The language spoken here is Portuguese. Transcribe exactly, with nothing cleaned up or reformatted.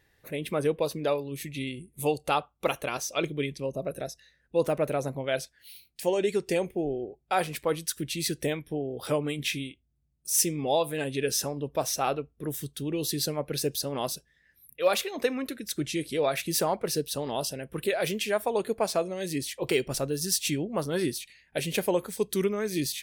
frente, mas eu posso me dar o luxo de voltar pra trás. Olha que bonito, voltar pra trás. Voltar pra trás na conversa. Tu falou ali que o tempo... Ah, a gente pode discutir se o tempo realmente se move na direção do passado pro futuro ou se isso é uma percepção nossa. Eu acho que não tem muito o que discutir aqui, eu acho que isso é uma percepção nossa, né? Porque a gente já falou que o passado não existe. Ok, o passado existiu, mas não existe. A gente já falou que o futuro não existe.